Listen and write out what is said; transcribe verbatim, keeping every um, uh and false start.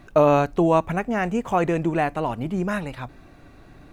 เอ่อตัวพนักงานที่คอยเดินดูแลตลอดนี้ดีมากเลยครับ